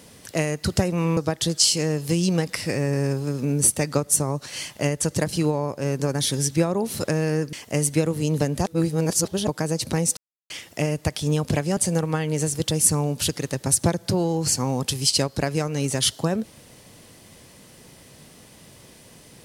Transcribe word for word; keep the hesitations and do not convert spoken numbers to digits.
Tutaj zobaczyć wyimek z tego, co, co trafiło do naszych zbiorów, zbiorów i inwentarzy. Byliśmy na co pokazać Państwu takie nieoprawione. Normalnie zazwyczaj są przykryte passepartout, są oczywiście oprawione i za szkłem.